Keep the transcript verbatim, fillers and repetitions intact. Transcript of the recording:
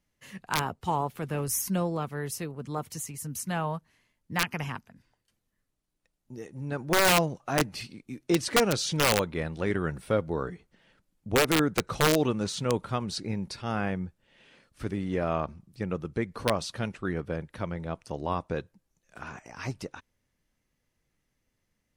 uh, Paul, for those snow lovers who would love to see some snow. Not going to happen. No, well, I, it's going to snow again later in February. Whether the cold and the snow comes in time for the, uh, you know, the big cross-country event coming up to Loppet, I, I,